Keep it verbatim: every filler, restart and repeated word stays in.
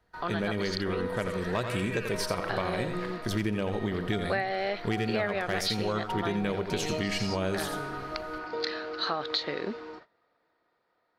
In many ways, we were incredibly lucky that they stopped by because we didn't know what we were doing. We didn't know how pricing worked. We didn't know what distribution was. Hard to.